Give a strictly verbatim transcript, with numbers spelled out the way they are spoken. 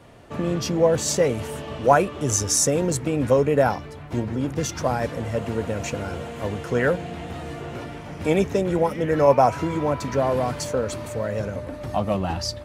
Means you are safe. White is the same as being voted out. You'll leave this tribe and head to Redemption Island. Are we clear? Anything you want me to know about who you want to draw rocks first before I head over? I'll go last.